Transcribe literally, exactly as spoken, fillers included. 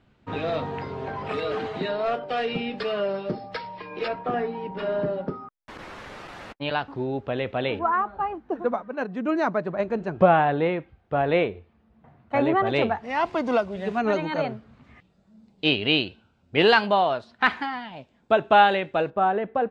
يا يا ya Taibah, ya Taibah. Ini lagu Bale-Bale. Apa itu? Coba benar judulnya apa coba yang kenceng? Bale-Bale. Kayak gimana coba? Ini apa itu lagunya? Gimana lagu kamu? Iri, bilang bos. Hai, bal-bale, bal-bale, bal